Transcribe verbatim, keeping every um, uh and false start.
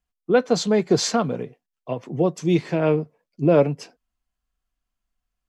let us make a summary of what we have learned